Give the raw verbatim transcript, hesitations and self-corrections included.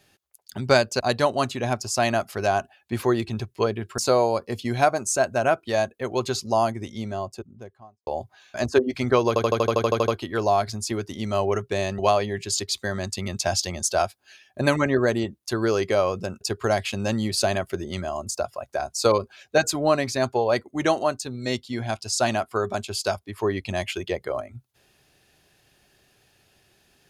But I don't want you to have to sign up for that before you can deploy to. So if you haven't set that up yet, it will just log the email to the console. And so you can go look, look, look, look, look, look at your logs and see what the email would have been while you're just experimenting and testing and stuff. And then when you're ready to really go then to production, then you sign up for the email and stuff like that. So that's one example. Like, we don't want to make you have to sign up for a bunch of stuff before you can actually get going.